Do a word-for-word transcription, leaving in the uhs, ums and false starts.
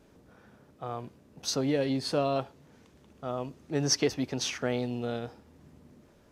Um, so yeah, you saw, um, in this case, we constrain the,